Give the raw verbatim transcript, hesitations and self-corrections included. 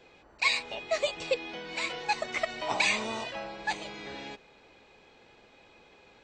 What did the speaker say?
泣いてなんかあ